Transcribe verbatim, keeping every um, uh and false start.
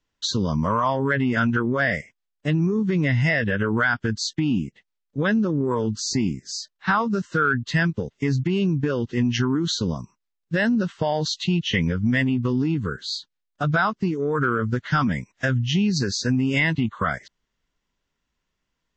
Jerusalem are already underway and moving ahead at a rapid speed. When the world sees how the third temple is being built in Jerusalem, then the false teaching of many believers about the order of the coming of Jesus and the Antichrist